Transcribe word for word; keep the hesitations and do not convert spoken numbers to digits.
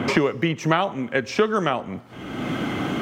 at Beech Mountain, at Sugar Mountain.